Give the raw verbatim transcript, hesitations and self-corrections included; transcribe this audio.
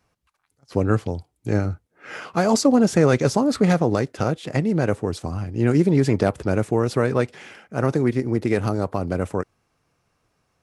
That's wonderful. Yeah. I also want to say, like, as long as we have a light touch, any metaphor is fine. You know, even using depth metaphors, right? Like, I don't think we need, we need to get hung up on metaphor